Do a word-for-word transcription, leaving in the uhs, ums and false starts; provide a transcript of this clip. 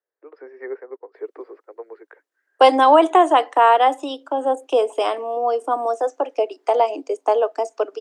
No sé si sigue haciendo conciertos o sacando música. Pues no ha vuelto a sacar así cosas que sean muy famosas porque ahorita la gente está loca es por